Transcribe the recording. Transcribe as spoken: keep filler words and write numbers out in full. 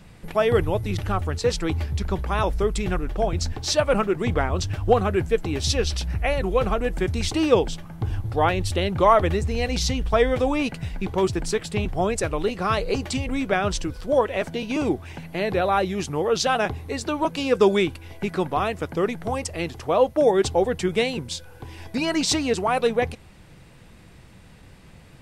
player in Northeast Conference history to compile thirteen hundred points, seven hundred rebounds, one hundred fifty assists, and one hundred fifty steals. Brian Stan Garvin is the N E C Player of the Week. He posted sixteen points and a league-high eighteen rebounds to thwart F D U. And L I U's Nora Zana is the Rookie of the Week. He combined for thirty points and twelve boards over two games. The N E C is widely recognized